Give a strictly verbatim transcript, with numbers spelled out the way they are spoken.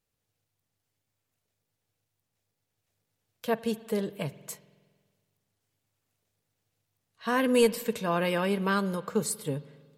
Kapitel ett. Härmed förklarar jag er man och hustru